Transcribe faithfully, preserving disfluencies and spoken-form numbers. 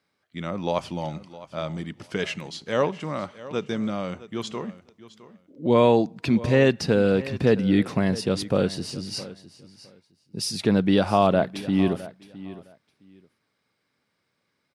you know, lifelong uh, media professionals. Errol, do you want to let them know your story? Well, compared to compared to you, Clancy, I suppose this is this is going to be a hard act for you to